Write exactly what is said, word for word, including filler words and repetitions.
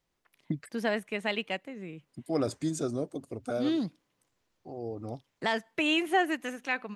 ¿Tú sabes qué es alicate? Sí. Tipo las pinzas, ¿no? Para cortar Mm, o no. las pinzas, entonces, claro, como